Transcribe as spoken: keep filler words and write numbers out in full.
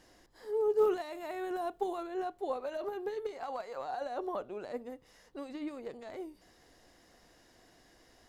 ดูแลไงเวลาป่วยเวลาป่วยเวลามันไม่มีอวัยวะแล้วหมอดูแลไงหนูจะอยู่ยังไง